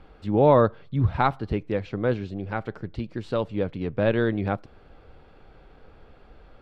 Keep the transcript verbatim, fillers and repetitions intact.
you are, you have to take the extra measures and you have to critique yourself. You have to get better and you have to